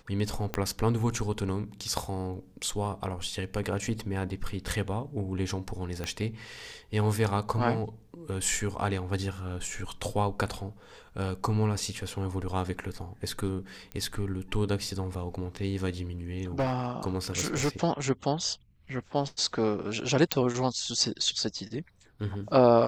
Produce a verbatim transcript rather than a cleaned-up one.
Ils mettront en place plein de voitures autonomes qui seront soit, alors je dirais pas gratuites, mais à des prix très bas où les gens pourront les acheter. Et on verra comment, ouais. euh, sur, allez, on va dire euh, sur trois ou quatre ans, euh, comment la situation évoluera avec le temps. Est-ce que, est-ce que le taux d'accident va augmenter, il va diminuer ou Bah, comment ça va se je, je passer? pense, je pense, je pense que j- j'allais te rejoindre sur, ce- sur cette idée. Mhm. Euh,